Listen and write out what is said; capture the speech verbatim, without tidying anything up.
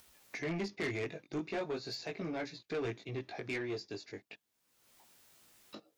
During this period, Lupia was the second largest village in the Tiberias district.